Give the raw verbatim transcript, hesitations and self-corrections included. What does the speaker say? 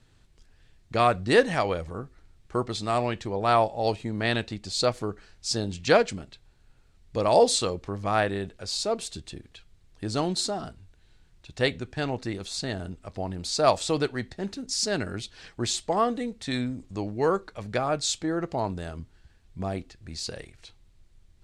God did, however, purpose not only to allow all humanity to suffer sin's judgment, but also provided a substitute, His own Son, to take the penalty of sin upon Himself, so that repentant sinners, responding to the work of God's Spirit upon them, might be saved.